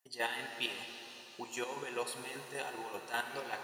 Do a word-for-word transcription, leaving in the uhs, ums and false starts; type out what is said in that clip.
Ya en pie, huyó velozmente alborotando la